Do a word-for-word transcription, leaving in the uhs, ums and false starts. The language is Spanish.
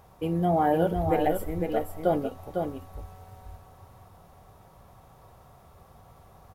innovador, innovador del acento, del acento tónico. tónico.